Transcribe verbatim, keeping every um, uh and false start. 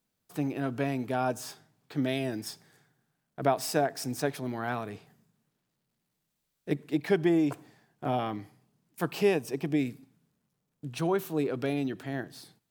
and obeying God's commands about sex and sexual immorality. It, it could be, um, for kids, it could be joyfully obeying your parents